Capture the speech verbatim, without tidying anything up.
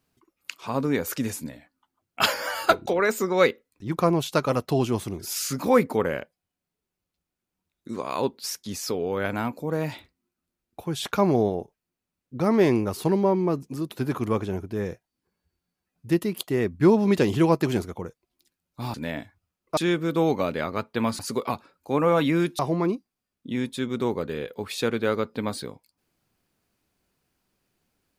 ハードウェア好きですね。これすごい。床の下から登場するんです。すごいこれ。うわ、好きそうやな、これ。これしかも、画面がそのまんまずっと出てくるわけじゃなくて、出てきて屏風みたいに広がっていくじゃないですか、これ。ああね。YouTube 動画で上がってます。すごい。あ、これは YouTube。あ、ほんまに ?YouTube 動画でオフィシャルで上がってますよ。